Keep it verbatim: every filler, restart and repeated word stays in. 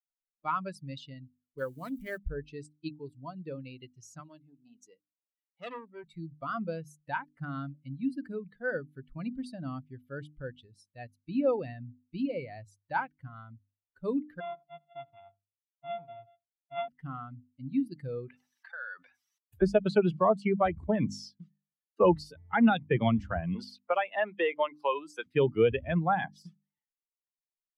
Bombas mission, where one pair purchased equals one donated to someone who needs it. Head over to bombas dot com and use the code CURVE for twenty percent off your first purchase. That's B O M B A S dot com, code CURVE dot com, and use the code CURVE. This episode is brought to you by Quince. Folks, I'm not big on trends, but I am big on clothes that feel good and last.